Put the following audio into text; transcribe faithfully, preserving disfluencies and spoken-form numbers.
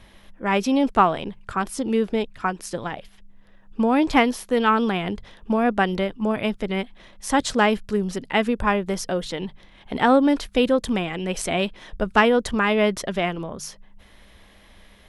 Rising and falling, constant movement, constant life. More intense than on land, more abundant, more infinite, such life blooms in every part of this ocean, an element fatal to man, they say, but vital to myriads of animals.